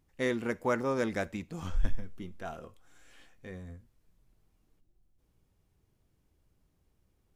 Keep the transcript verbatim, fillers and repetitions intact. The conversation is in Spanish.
el recuerdo del gatito pintado. Eh,